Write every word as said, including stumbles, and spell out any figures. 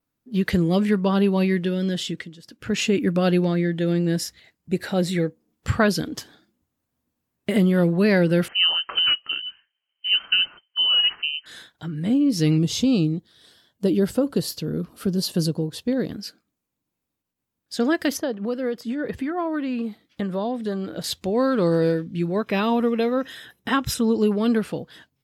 You can love your body while you're doing this. You can just appreciate your body while you're doing this because you're present and you're aware. They're amazing machine that you're focused through for this physical experience. So like I said, whether it's you're, if you're already involved in a sport or you work out or whatever, absolutely wonderful.